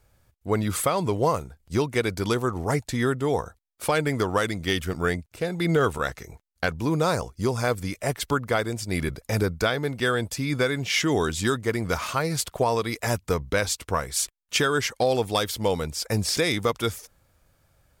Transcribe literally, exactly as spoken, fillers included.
When you found the one, you'll get it delivered right to your door. Finding the right engagement ring can be nerve-wracking. At Blue Nile, you'll have the expert guidance needed and a diamond guarantee that ensures you're getting the highest quality at the best price. Cherish all of life's moments and save up to... Th-